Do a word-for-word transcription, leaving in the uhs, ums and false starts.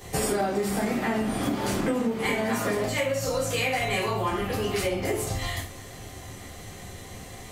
Uh, this time and two root canals. I was so scared. I never wanted to meet a dentist.